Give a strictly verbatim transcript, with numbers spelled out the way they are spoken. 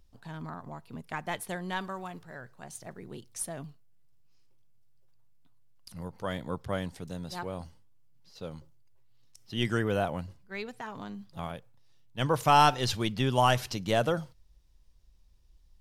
come aren't walking with God. That's their number one prayer request every week. So we're praying. We're praying for them as yep. well. So, so you agree with that one? Agree with that one. All right. Number five is we do life together.